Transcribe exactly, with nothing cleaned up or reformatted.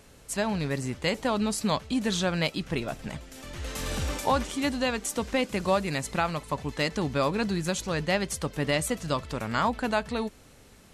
sve univerzitete, odnosno i državne i privatne. Od hiljadu devetsto pete. godine s Pravnog fakulteta u Beogradu izašlo je devetsto pedeset doktora nauka, dakle u